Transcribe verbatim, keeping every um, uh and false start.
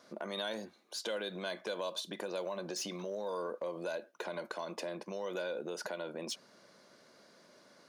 I mean, I started Mac DevOps because I wanted to see more of that kind of content, more of that, those kind of ins-